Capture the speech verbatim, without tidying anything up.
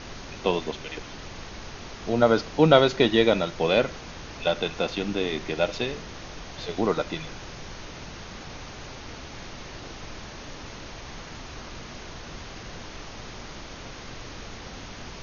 todos los periodos. Una vez, una vez que llegan al poder, la tentación de quedarse, seguro la tienen.